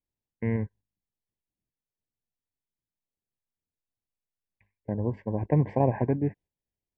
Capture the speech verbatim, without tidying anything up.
إمم. يعني بُص، أنا باهتم بصراحة بالحاجات دي.